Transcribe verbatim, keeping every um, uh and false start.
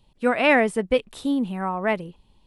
Your air is a bit keen here already.